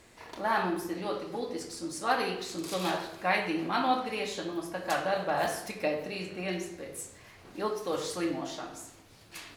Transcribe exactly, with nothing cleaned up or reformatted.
Lēmums ir ļoti būtisks un svarīgs, un tomēr gaidīja manu atgriešanos, tā kā darbā esmu tikai trīs dienas pēc ilgstošas slimošanas.